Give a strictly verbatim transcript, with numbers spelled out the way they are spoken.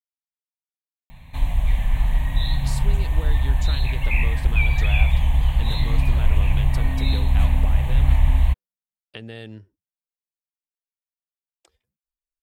Swing it where you're trying to get the most amount of draft and the most amount of momentum to go out by them. And then